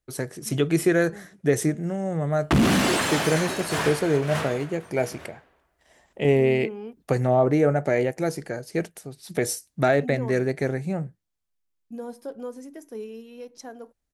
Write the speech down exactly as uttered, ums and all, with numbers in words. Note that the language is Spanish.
O sea, si yo quisiera decir, no, mamá, te traje esta sorpresa de una paella clásica, eh, Ujú. pues no habría una paella clásica, ¿cierto? Pues va a depender No, de qué región. no, esto- no sé si te estoy echando